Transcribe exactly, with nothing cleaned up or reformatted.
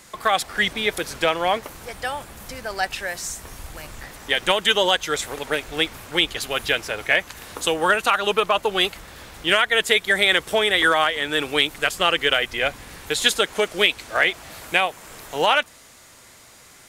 Across creepy if it's done wrong. Yeah, don't do the lecherous wink. Yeah, don't do the lecherous wink is what Jen said, okay? So we're gonna talk a little bit about the wink. You're not gonna take your hand and point at your eye and then wink. That's not a good idea. It's just a quick wink, all right? Now, a lot of